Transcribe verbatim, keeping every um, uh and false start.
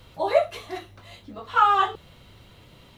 โอ๊ยหิมพานต์